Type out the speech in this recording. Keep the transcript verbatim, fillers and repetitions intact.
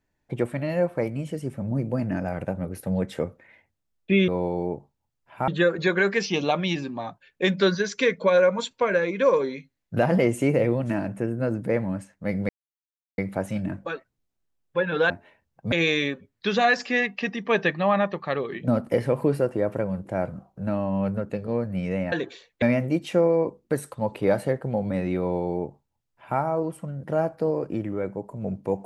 Que yo fui en enero fue a inicios y fue muy buena, la verdad, me gustó mucho. Sí, Yo, ja, yo, yo creo que sí es la misma. Entonces, ¿qué? ¿Cuadramos para ir hoy? dale, sí, de una, entonces nos vemos, me, me- me fascina. Vale. Bueno, dale. Me- Eh, ¿tú sabes qué, qué tipo de tecno van a tocar hoy? No, eso justo te iba a preguntar, no, no tengo ni idea. Vale. Me habían dicho, pues, como que iba a ser como medio house un rato y luego como un poco